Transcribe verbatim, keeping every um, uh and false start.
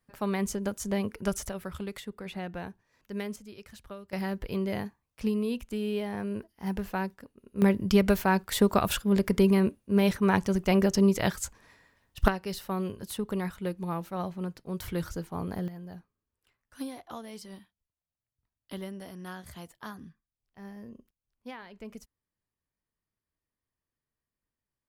van mensen dat ze denken dat ze het over gelukzoekers hebben. De mensen die ik gesproken heb in de kliniek, die um, hebben vaak, maar die hebben vaak zulke afschuwelijke dingen meegemaakt dat ik denk dat er niet echt sprake is van het zoeken naar geluk, maar vooral van het ontvluchten van ellende. Kan jij al deze ellende en narigheid aan? Uh, ja, ik denk het.